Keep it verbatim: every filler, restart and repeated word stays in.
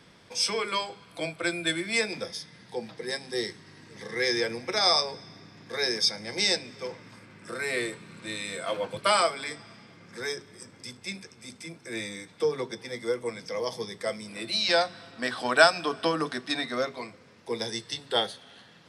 Solo comprende viviendas, comprende red de alumbrado, red de saneamiento, red de agua potable, red, distinta, distinta, eh, todo lo que tiene que ver con el trabajo de caminería, mejorando todo lo que tiene que ver con, con las distintas